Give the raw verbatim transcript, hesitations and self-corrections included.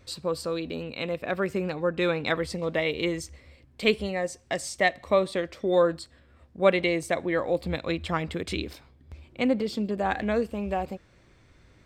supposed to leading, and if everything that we're doing every single day is taking us a step closer towards what it is that we are ultimately trying to achieve. In addition to that, another thing that I think